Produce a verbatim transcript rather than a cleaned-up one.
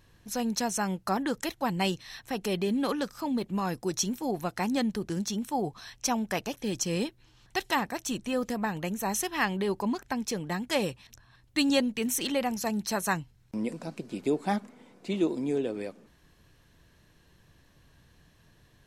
Doanh cho rằng có được kết quả này phải kể đến nỗ lực không mệt mỏi của Chính phủ và cá nhân Thủ tướng Chính phủ trong cải cách thể chế. Tất cả các chỉ tiêu theo bảng đánh giá xếp hạng đều có mức tăng trưởng đáng kể. Tuy nhiên, tiến sĩ Lê Đăng Doanh cho rằng những các cái chỉ tiêu khác, thí dụ như là việc